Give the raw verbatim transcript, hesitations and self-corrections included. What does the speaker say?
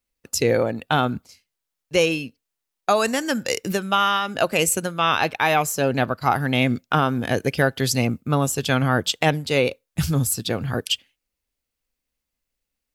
too. And um, they, oh, and then the the mom. Okay, so the mom. I, I also never caught her name. Um, the character's name, Melissa Joan Hart, M J Melissa Joan Hart.